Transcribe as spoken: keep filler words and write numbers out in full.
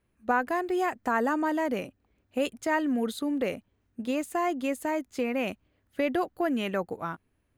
ᱵᱟᱜᱟᱱ ᱨᱮᱭᱟᱜ ᱛᱟᱞᱟᱢᱟᱞᱟ ᱨᱮ ᱦᱮᱡᱪᱟᱞ ᱢᱩᱨᱥᱩᱢ ᱨᱮ ᱜᱮᱥᱟᱭ ᱜᱮᱥᱟᱭ ᱪᱮᱬᱮ ᱯᱷᱮᱰᱚᱜ ᱠᱚ ᱧᱮᱞᱚᱜᱼᱟ ᱾